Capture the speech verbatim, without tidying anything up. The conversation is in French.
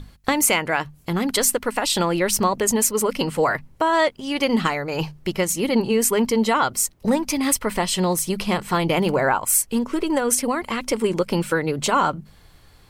I'm Sandra, and I'm just the professional your small business was looking for. But you didn't hire me because you didn't use LinkedIn Jobs. LinkedIn has professionals you can't find anywhere else, including those who aren't actively looking for a new job,